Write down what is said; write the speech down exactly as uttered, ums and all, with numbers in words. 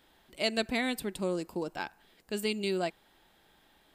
And the parents were totally cool with that because they knew like